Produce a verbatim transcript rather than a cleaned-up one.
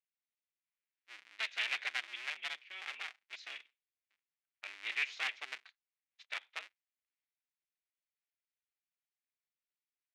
Detayına kadar bilmem gerekiyor ama mesela hani yedi yüz sayfalık kitaptan